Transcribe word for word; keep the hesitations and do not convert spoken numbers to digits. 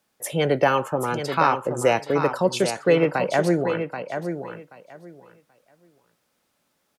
It's handed down from on top, exactly. The culture is created by everyone. By everyone. By everyone.